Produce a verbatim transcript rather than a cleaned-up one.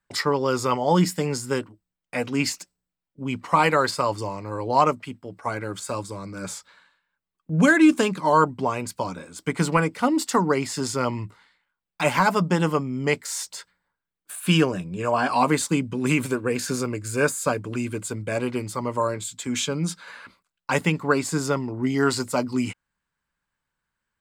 culturalism, all these things that at least we pride ourselves on, or a lot of people pride ourselves on this. Where do you think our blind spot is? Because when it comes to racism, I have a bit of a mixed feeling. You know, I obviously believe that racism exists. I believe it's embedded in some of our institutions. I think racism rears its ugly